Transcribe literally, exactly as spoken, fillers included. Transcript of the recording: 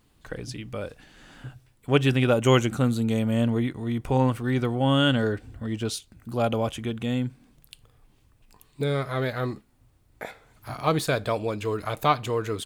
crazy. But what did you think of that Georgia Clemson game, man? Were you were you pulling for either one, or were you just glad to watch a good game? No, I mean I'm obviously I don't want Georgia. I thought Georgia was